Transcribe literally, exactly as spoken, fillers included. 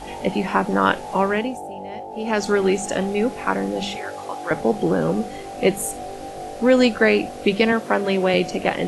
If you have not already seen it, he has released a new pattern this year called Ripple Bloom. It's really great, beginner-friendly way to get into